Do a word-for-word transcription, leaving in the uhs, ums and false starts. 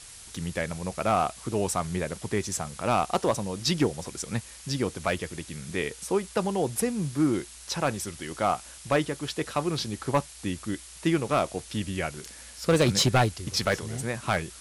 みたいなものから、不動産みたいな固定資産から、あとはその事業もそうですよね。事業って売却できるんで、そういったものを全部チャラにするというか、売却して株主に配っていくっていうのが、こう ピービーアール、ね。それがいちばいということですね。いちばいってことですね。はい。